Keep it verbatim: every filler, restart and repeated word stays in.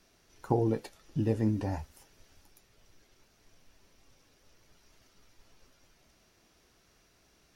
Call it living death.